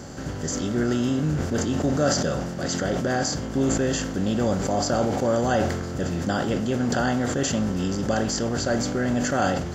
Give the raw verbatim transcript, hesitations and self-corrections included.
This eagerly eaten with equal gusto by striped bass, bluefish, bonito, and false albacore alike. If you've not yet given tying or fishing the Easy Body Silverside Spearing a try,